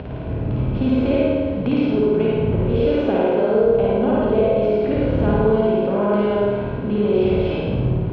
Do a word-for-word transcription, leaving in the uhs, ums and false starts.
He said this would break the vicious cycle and not let disputes sour the broader relationship.